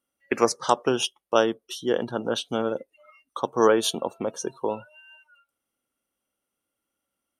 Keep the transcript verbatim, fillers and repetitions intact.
It was published by Peer International Corporation of Mexico.